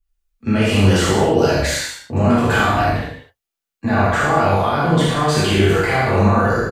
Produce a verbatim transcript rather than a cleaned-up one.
making this Rolex one of a kind. Now at trial, Ivan was prosecuted for capital murder,